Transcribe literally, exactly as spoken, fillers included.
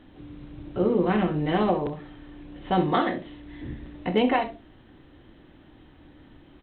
Ooh, I don't know. Some months. I think I